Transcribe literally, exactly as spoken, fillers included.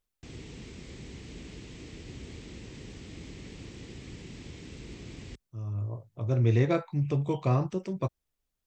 हाँ, अगर मिलेगा तुम- तुमको काम तो तुम